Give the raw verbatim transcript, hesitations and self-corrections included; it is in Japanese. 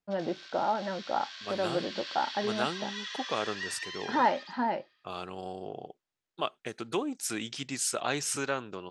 かがですか？なんかまあ、トラブルなん、とかありまあ、ま何した？個かあるんですけど、はい、はい。あのーまあ、えっと、ドイツ、イギリス、アイスランドの